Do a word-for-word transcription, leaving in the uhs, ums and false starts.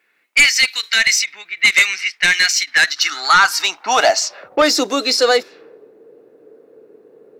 executar esse bug, devemos estar na cidade de Las Venturas, pois o bug só vai